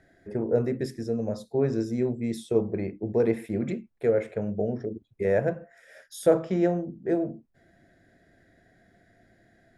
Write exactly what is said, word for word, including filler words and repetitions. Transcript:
Eu andei pesquisando umas coisas e eu vi sobre o Battlefield, que eu acho que é um bom jogo de guerra, só que eu, eu